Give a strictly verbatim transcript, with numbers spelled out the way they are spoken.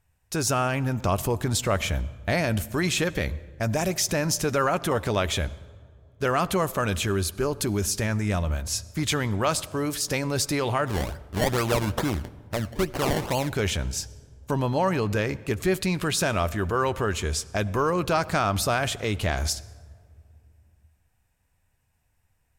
design and thoughtful construction, and free shipping, and that extends to their outdoor collection. Their outdoor furniture is built to withstand the elements, featuring rust-proof stainless steel hardware, weather-ready teak, and quick-dry foam cushions. For Memorial Day, get fifteen percent off your Burrow purchase at burrow dot com slash acast.